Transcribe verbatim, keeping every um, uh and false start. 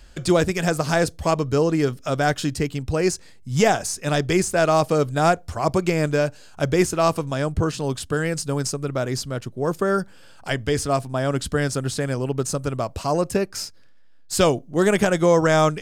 Do I think it has the highest probability of, of actually taking place? Yes. And I base that off of not propaganda. I base it off of my own personal experience, knowing something about asymmetric warfare. I base it off of my own experience, understanding a little bit something about politics. So we're going to kind of go around